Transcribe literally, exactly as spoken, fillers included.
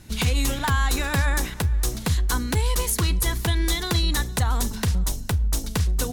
Hey, you liar. I may be sweet, definitely not dumb. The